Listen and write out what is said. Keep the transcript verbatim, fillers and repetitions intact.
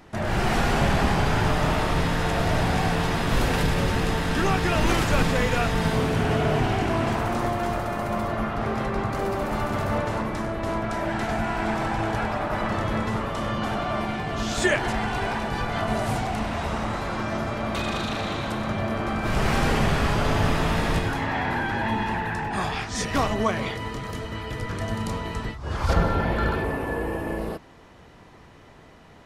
You're not gonna lose us, Ada! Shit! Oh, she got away.